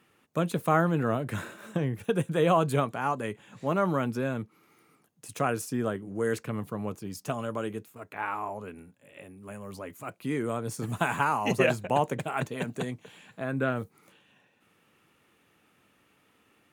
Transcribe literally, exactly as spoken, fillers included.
bunch of firemen run. They all jump out. They one of them runs in to try to see like where's coming from. What's he's telling everybody to get the fuck out, and and landlord's like, "Fuck you! Oh, this is my house. Yeah. I just bought the goddamn thing." And uh,